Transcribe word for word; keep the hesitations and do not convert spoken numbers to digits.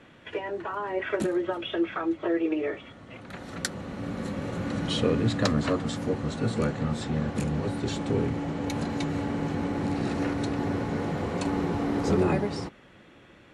Stand by for the resumption from thirty meters. So this camera's out of focus, that's why I cannot see anything. What's the story? So the iris?